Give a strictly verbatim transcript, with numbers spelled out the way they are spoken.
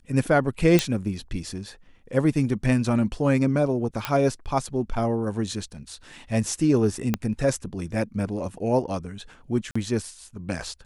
In the fabrication of these pieces, everything depends on employing a metal with the highest possible power of resistance, and steel is incontestably that metal of all others which resists the best.